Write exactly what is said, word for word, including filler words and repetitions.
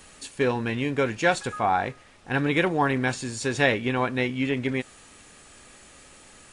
fill menu and go to justify, and I'm going to get a warning message that says, hey, you know what, Nate, you didn't give me